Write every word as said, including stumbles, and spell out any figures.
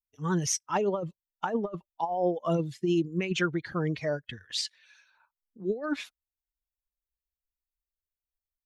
honest, I love I love all of the major recurring characters. Worf